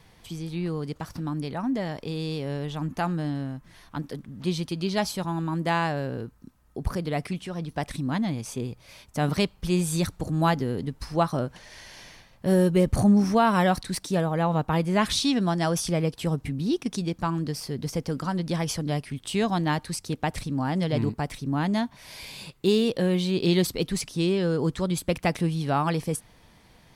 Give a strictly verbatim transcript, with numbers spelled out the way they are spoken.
Je suis élue au département des Landes et euh, j'entame, euh, j'étais déjà sur un mandat euh, auprès de la culture et du patrimoine. Et c'est, c'est un vrai plaisir pour moi de, de pouvoir euh, euh, ben, promouvoir alors tout ce qui... Alors là, on va parler des archives, mais on a aussi la lecture publique qui dépend de, ce, de cette grande direction de la culture. On a tout ce qui est patrimoine, l'aide mmh. au patrimoine et, euh, j'ai, et, le, et tout ce qui est euh, autour du spectacle vivant, les festivals.